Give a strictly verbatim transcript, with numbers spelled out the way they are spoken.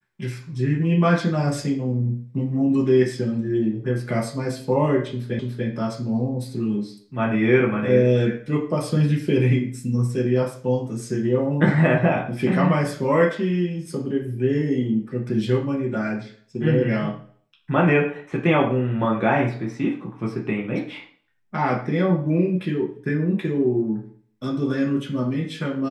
De, de me imaginar assim num, num mundo desse, onde eu ficasse mais forte, enfren- enfrentasse monstros, Maneiro, maneiro. é, preocupações diferentes, não seria as pontas, seriam ficar mais forte e sobreviver e proteger a humanidade. Seria Uhum. legal. Maneiro. Você tem algum mangá em específico que você tem em mente? Ah, tem algum que eu, tem um que eu ando lendo ultimamente,